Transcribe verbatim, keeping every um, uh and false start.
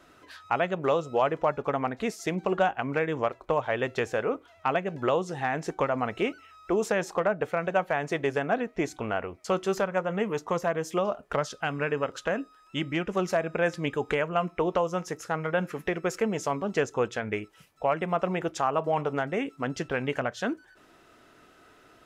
అలాగే blouse body part కూడా మనకి సింపుల్గా ఎంబ్రాయిడరీ వర్క్తో హైలైట్ చేశారు. అలాగే బ్లౌజ్ హ్యాండ్స్కి కూడా మనకి టూ సైడ్స్ కూడా డిఫరెంట్గా ఫ్యాన్సీ డిజైనర్ తీసుకున్నారు. సో చూసారు కదండి విస్కో శారీస్లో క్రష్ ఎంబ్రాయిడరీ వర్క్ స్టైల్. ఈ బ్యూటిఫుల్ శారీ ప్రైస్ మీకు కేవలం two thousand six hundred and fifty రూపీస్కి మీ సొంతం చేసుకోవచ్చండి. క్వాలిటీ మాత్రం మీకు చాలా బాగుంటుందండి. మంచి ట్రెండీ కలెక్షన్.